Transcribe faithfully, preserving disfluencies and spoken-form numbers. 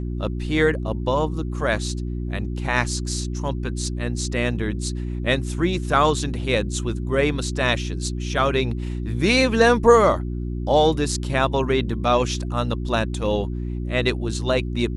appeared above the crest, and casques, trumpets, and standards, and three thousand heads with gray mustaches, shouting, "Vive l'Empereur!" All this cavalry debouched on the plateau, and it was like the